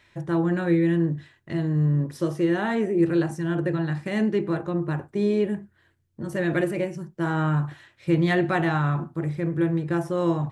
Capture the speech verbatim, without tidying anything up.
Está bueno vivir en, en sociedad y, y relacionarte con la gente y poder compartir. No sé, me parece que eso está genial para, por ejemplo, en mi caso.